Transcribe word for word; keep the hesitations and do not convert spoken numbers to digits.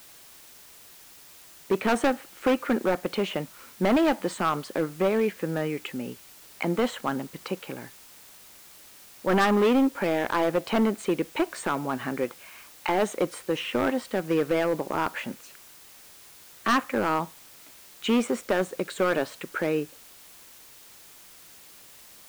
Because of frequent repetition, many of the Psalms are very familiar to me, and this one in particular. When I'm leading prayer, I have a tendency to pick Psalm one hundred, as it's the shortest of the available options. After all, Jesus does exhort us to pray